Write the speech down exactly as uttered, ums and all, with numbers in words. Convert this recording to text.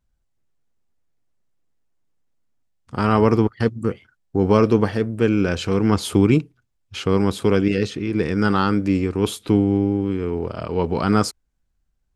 انا برضو بحب، وبرضو بحب الشاورما السوري. الشاورما السوري دي عيش ايه، لان انا عندي روستو و- وابو انس